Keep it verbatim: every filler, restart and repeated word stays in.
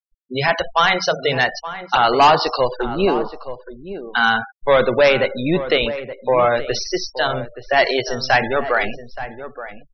You have to find something that's uh, logical for you, uh, for the way that you think, for the system that is inside your brain.